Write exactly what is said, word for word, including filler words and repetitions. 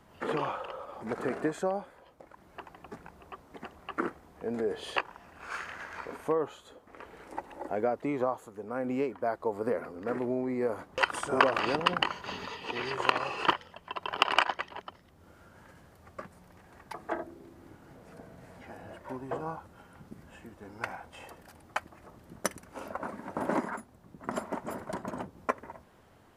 So I'm gonna take this off and this. But first, I got these off of the ninety-eight back over there. Remember when we uh, pulled off the other one? Pull these off. Okay, let's pull these off. See if they match.